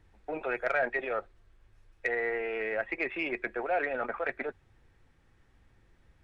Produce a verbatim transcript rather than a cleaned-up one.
puntos de carrera anterior. Eh, así que sí, espectacular, vienen los mejores pilotos